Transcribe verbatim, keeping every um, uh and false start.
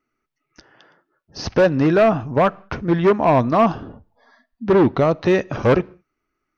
Spennila vart mellom anna bruka til hørk